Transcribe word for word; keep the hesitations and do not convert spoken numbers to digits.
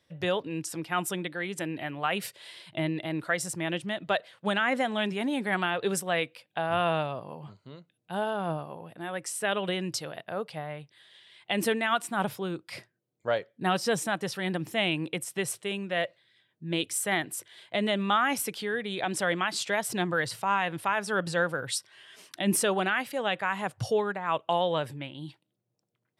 built and some counseling degrees and, and life and, and crisis management. But when I then learned the Enneagram, I, it was like, oh, mm-hmm. oh, and I like settled into it. Okay. And so now it's not a fluke. Right. Now it's just not this random thing. It's this thing that makes sense. And then my security, I'm sorry, my stress number is five, and fives are observers. And so when I feel like I have poured out all of me,